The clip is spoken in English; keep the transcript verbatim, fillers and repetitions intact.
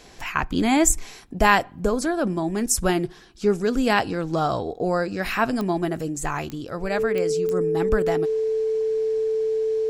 happiness, that those are the moments when you're really at your low or you're having a moment of anxiety or whatever it is, you remember them.